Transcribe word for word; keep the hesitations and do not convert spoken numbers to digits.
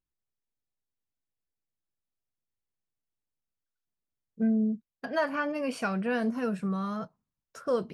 嗯，那它那个小镇它有什么？